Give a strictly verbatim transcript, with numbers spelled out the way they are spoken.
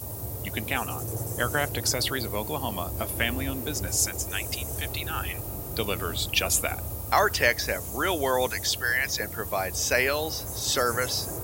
you can count on. Aircraft Accessories of Oklahoma, a family-owned business since nineteen fifty-nine, delivers just that. Our techs have real-world experience and provide sales, service,